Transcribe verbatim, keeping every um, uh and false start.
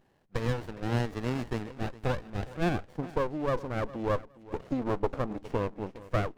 bears and lions and anything that might threaten my son. And so who else am I do up? He will become the champion to fight